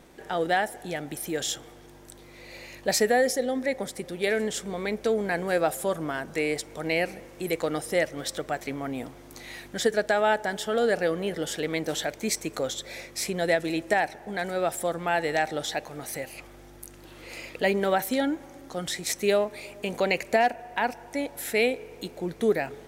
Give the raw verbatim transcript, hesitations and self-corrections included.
audaz y ambicioso. Las edades del hombre constituyeron en su momento una nueva forma de exponer y de conocer nuestro patrimonio. No se trataba tan solo de reunir los elementos artísticos, sino de habilitar una nueva forma de darlos a conocer. La innovación consistió en conectar arte, fe y cultura,